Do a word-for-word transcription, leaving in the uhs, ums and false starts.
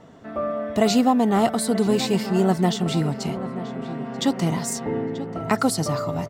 Prežívame najosudovejšie chvíle v našom živote. Čo teraz? Ako sa zachovať?